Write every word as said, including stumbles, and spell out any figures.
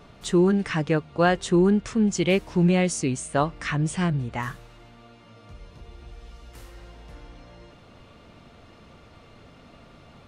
좋은 가격과 좋은 품질에 구매할 수 있어 감사합니다.